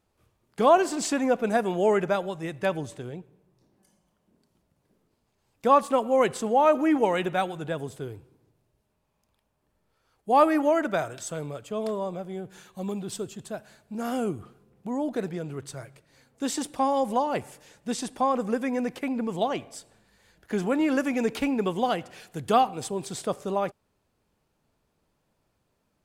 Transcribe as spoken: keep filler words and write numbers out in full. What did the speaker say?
God isn't sitting up in heaven worried about what the devil's doing. God's not worried. So why are we worried about what the devil's doing? Why are we worried about it so much? Oh, I'm having a, I'm under such attack. No, we're all going to be under attack. This is part of life. This is part of living in the kingdom of light. Because when you're living in the kingdom of light, the darkness wants to stuff the light.